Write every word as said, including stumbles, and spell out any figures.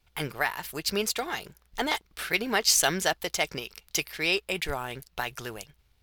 and graph, which means drawing. And that pretty much sums up the technique to create a drawing by gluing.